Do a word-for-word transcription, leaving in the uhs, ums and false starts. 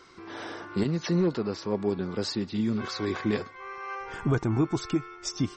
Я не ценил тогда свободы в рассвете юных своих лет. В этом выпуске стихи